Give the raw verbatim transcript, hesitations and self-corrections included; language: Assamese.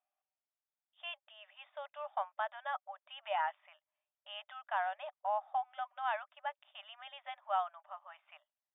সেই টিভি শ্ব'টোৰ সম্পাদনা অতি বেয়া আছিল। এইটোৰ কাৰণে অসংলগ্ন আৰু কিবা খেলিমেলি যেন হোৱা অনুভৱ হৈছিল।